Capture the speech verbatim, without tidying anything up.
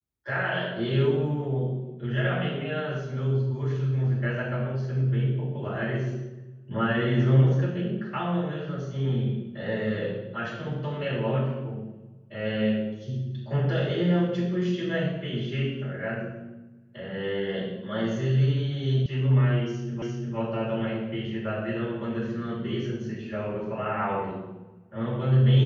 Cara, eu, eu geralmente minhas, meus gostos musicais acabam sendo bem populares, mas uma música bem calma mesmo, assim, é, acho que um tom melódico, é, que conta, ele é o tipo estilo R P G, tá ligado? É, mas ele estilo mais, mais voltado a um R P G da vida, é uma banda finlandesa, não sei se já ouviu falar, Auri. É uma banda bem